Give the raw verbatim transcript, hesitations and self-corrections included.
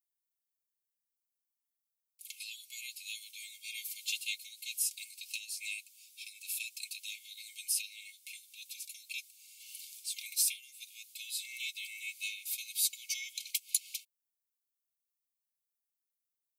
Hello everybody, today we're doing a video for G T A CarKits and the two thousand eight Honda Fit, and today we're going to be installing our pure Bluetooth car kit. So we're going to start off with what tools you need. You need a Phillips screwdriver,